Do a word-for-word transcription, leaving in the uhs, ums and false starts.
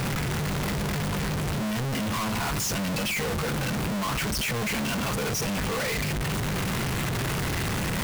Men in hard hats and industrial equipment march with children and others in a parade.